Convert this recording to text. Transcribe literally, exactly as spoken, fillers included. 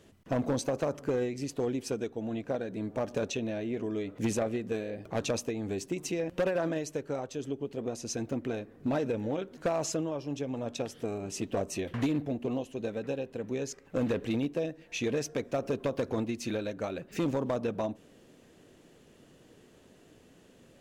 Am constatat că există o lipsă de comunicare din partea C N A I R-ului vis-a-vis de această investiție. Părerea mea este că acest lucru trebuia să se întâmple mai de mult ca să nu ajungem în această situație. Din punctul nostru de vedere, trebuie îndeplinite și respectate toate condițiile legale, fiind vorba de bani